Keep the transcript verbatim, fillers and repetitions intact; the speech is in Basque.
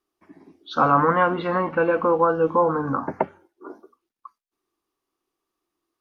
Salamone abizena Italiako hegoaldekoa omen da.